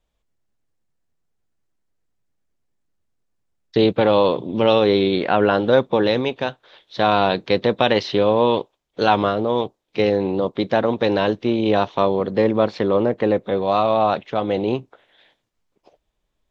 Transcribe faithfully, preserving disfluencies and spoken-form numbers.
Sí, pero, bro, y hablando de polémica, o sea, ¿qué te pareció la mano que no pitaron penalti a favor del Barcelona que le pegó a Tchouaméni?